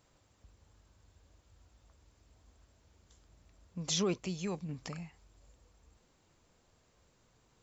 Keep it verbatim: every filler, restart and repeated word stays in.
джой ты ебнутая